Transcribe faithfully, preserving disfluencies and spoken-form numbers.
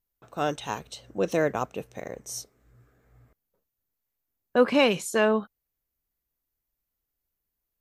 contact with their adoptive parents. Okay, so